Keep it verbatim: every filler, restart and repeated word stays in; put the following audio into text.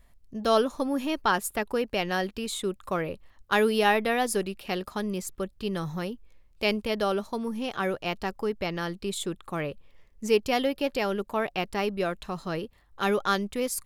দলসমূহে পাঁচটাকৈ penalty shoot কৰে আৰু ইয়াৰ দ্বাৰা যদি খেলখন নিষ্পত্তি নহয়, তেন্তে দলসমূহে আৰু এটাকৈ পেনাল্টি শ্বুট কৰে যেতিয়ালৈকে তেওঁলোকৰ এটাই ব্যৰ্থ হয় আৰু আনটোৱে স্ক'ৰ কৰিব নোৱাৰে।